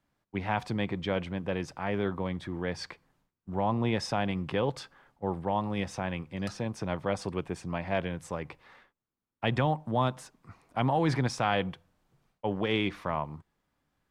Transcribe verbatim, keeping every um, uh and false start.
we have to make a judgment that is either going to risk wrongly assigning guilt or wrongly assigning innocence. And I've wrestled with this in my head, and it's like, I don't want, I'm always going to side away from